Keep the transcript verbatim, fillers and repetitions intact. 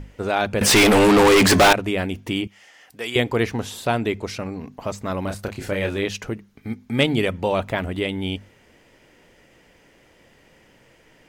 az Alpecin Uno X Bardiani T, de ilyenkor, és most szándékosan használom ezt a kifejezést, hogy mennyire Balkán, hogy ennyi